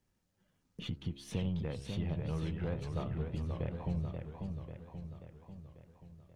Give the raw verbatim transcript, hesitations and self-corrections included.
She keeps saying that she had no regrets about moving back home.